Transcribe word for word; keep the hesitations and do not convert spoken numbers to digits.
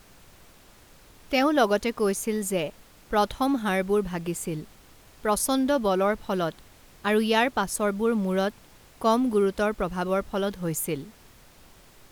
তেওঁ লগতে কৈছিল যে প্ৰথম হাড়বোৰ ভাগিছিল প্ৰচণ্ড বলৰ ফলত আৰু ইয়াৰ পাছৰবোৰ মূৰত কম গুৰুতৰ প্ৰভাৱৰ ফলত হৈছিল।